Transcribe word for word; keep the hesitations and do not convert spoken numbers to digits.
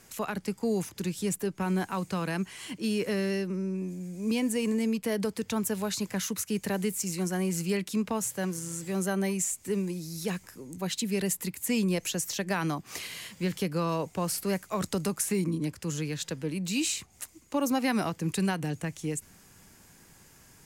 artykułów, których jest pan autorem i yy, między innymi te dotyczące właśnie kaszubskiej tradycji związanej z Wielkim Postem, związanej z tym, jak właściwie restrykcyjnie przestrzegano Wielkiego Postu, jak ortodoksyjni niektórzy jeszcze byli. Dziś porozmawiamy o tym, czy nadal tak jest.